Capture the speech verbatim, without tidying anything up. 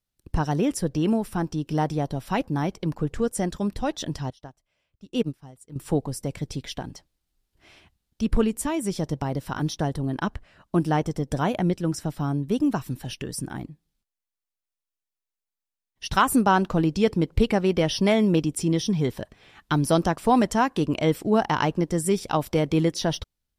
Parallel zur Demo fand die Gladiator Fight Night im Kulturzentrum Teutschenthal statt, die ebenfalls im Fokus der Kritik stand. Die Polizei sicherte beide Veranstaltungen ab und leitete drei Ermittlungsverfahren wegen Waffenverstößen ein. Straßenbahn kollidiert mit P K W der schnellen medizinischen Hilfe. Am Sonntagvormittag gegen elf Uhr ereignete sich auf der Delitzscher Straße